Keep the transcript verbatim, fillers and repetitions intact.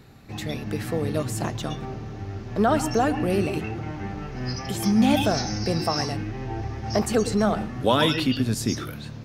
before he lost that job. A nice bloke, really. He's never been violent. Until tonight. Why keep it a secret?